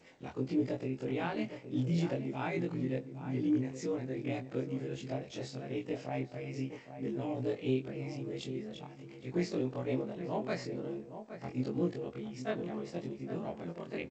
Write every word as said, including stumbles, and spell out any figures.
la continuità territoriale, il digital divide, quindi l'eliminazione del gap di velocità di accesso alla rete fra i paesi del nord e i paesi invece disagiati. E questo lo imporremo dall'Europa, essendo noi un partito molto europeista, vogliamo gli Stati Uniti d'Europa e lo porteremo